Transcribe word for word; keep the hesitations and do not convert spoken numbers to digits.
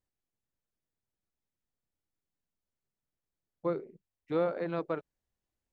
Pues yo en lo